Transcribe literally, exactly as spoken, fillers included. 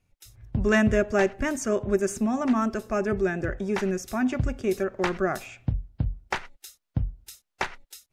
Blend the applied pencil with a small amount of powder blender using a sponge applicator or brush.